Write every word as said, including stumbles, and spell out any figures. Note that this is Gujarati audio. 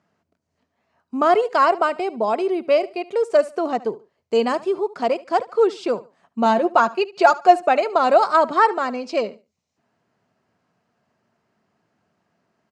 મારી કાર માટે બોડી રિપેર કેટલું સસ્તું હતું, તેનાથી હું ખરેખર ખુશ છું. મારું પાકીટ ચોક્કસપણે મારો આભાર માને છે.